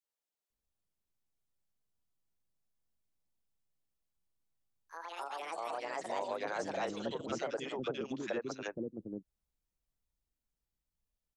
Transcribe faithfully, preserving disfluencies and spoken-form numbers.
اه يعني عايز اه يعني عايز عايز تاخد مثلا بديله بديله مدخلات مثلا.